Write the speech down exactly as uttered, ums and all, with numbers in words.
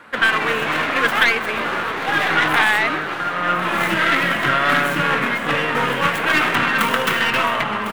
About a week. It was crazy. Bye.